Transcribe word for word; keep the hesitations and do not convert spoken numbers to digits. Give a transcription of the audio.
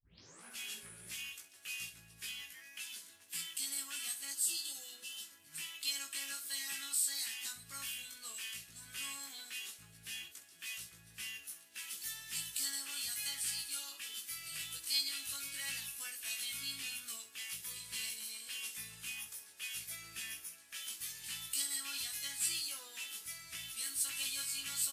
¿Qué le voy a decir? No quiero que el océano sea tan profundo, no, no. ¿Qué le voy a hacer si yo, en lo pequeño, encontré las puertas de mi mundo? Oye, ¿qué le voy a hacer si yo pienso que yo si no soy